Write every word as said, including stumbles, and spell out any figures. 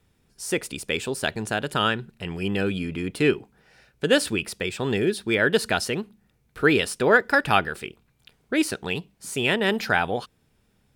sixty spatial seconds at a time, and we know you do too. For this week's spatial news, we are discussing prehistoric cartography. Recently, C N N Travel